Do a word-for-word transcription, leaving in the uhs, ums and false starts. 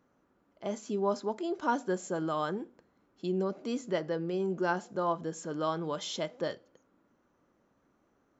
as he was walking past the salon he noticed that the main glass door of the salon was shattered